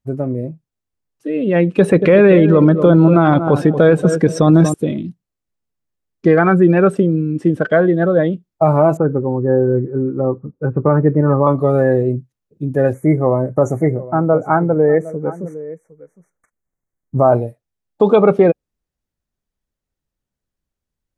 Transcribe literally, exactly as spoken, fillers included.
Yo también. Sí, y ahí que se quede y lo meto en una cosita de esas que son este, que ganas dinero sin, sin sacar el dinero de ahí. Ajá, exacto, como que el- el- lo- estos planes que tienen los bancos de in- interés fijo, eh, plazo fijo. Ándale, ándale de eso, de esos. Vale. ¿Tú qué prefieres?